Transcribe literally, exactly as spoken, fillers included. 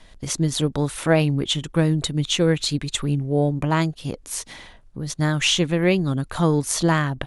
This miserable frame, which had grown to maturity between warm blankets, was now shivering on a cold slab,